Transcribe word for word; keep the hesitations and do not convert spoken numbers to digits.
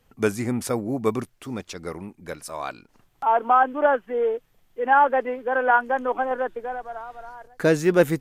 በዚህም ሰው በብርቱ መቸገሩን ገልጸዋል። ከዚህ በፊት